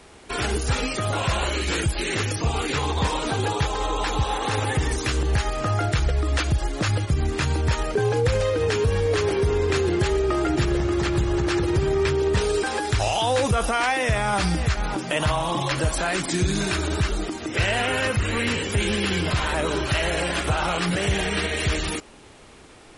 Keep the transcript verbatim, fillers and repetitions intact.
All that I am and all that I do, everything I will ever make.